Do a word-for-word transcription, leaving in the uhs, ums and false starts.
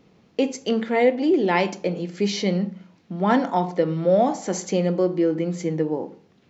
It's incredibly light and efficient one of the more sustainable buildings in the world